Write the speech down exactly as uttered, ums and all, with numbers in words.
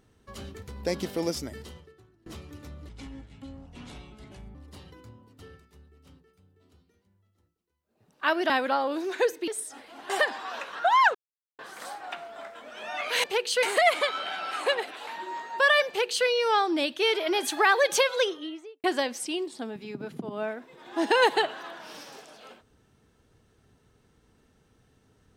Thank you for listening. I would, I would almost be... Picture... But I'm picturing you all naked, and it's relatively easy, because I've seen some of you before.